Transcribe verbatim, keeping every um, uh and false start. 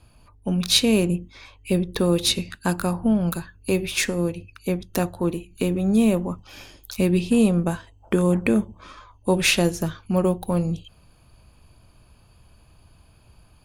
omuceeri, ebitookye, akahunga, ebicoori, ebitakuri, ebinyeebwa, ebihimba, doodo, obushaza, morokoni.